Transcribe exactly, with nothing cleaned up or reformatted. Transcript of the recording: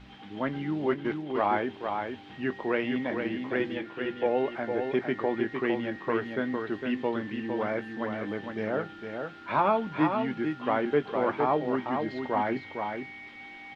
When you would describe Ukraine and the Ukrainian people and the typical Ukrainian person to people in the U S when you lived there, how did you describe it, or how would you describe